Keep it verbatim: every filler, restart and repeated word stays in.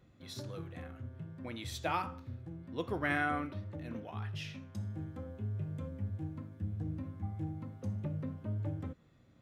you slow down. When you stop, look around and watch.